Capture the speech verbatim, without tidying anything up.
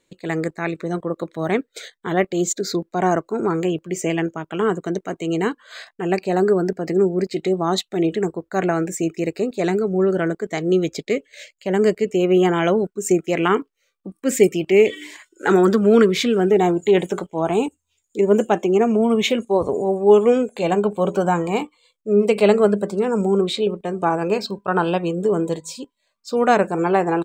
கிழங்கு தாளிப்பு தான் கொடுக்க போகிறேன். நல்லா டேஸ்ட்டு சூப்பராக இருக்கும். வாங்க எப்படி செய்யலான்னு பார்க்கலாம். அதுக்கு வந்து பார்த்திங்கன்னா நல்லா கிழங்கு வந்து பார்த்திங்கன்னா உரிச்சிட்டு வாஷ் பண்ணிவிட்டு நான் குக்கரில் வந்து சேர்த்திருக்கேன். கிழங்கு மூழ்கிற அளவுக்கு தண்ணி வச்சுட்டு கிழங்குக்கு தேவையான அளவு உப்பு சேர்த்திடலாம். உப்பு சேர்த்திட்டு நம்ம வந்து மூணு விசில் வந்து நான் விட்டு எடுத்துக்க போகிறேன். இது வந்து பார்த்திங்கன்னா மூணு விசில் போதும். ஒவ்வொரு கிழங்கு பொறுத்து தாங்க. இந்த கிழங்கு வந்து பார்த்திங்கன்னா நான் மூணு விசில் விட்டு வந்து பாருங்க சூப்பராக நல்லா வெந்து வந்துருச்சு. சூடாக இருக்கிறனால இதனால்